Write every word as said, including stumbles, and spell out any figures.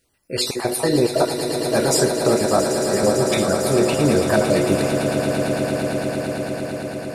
Eskatzaileek errezeptore bat edo eduki batzuekin elkartu daiteke.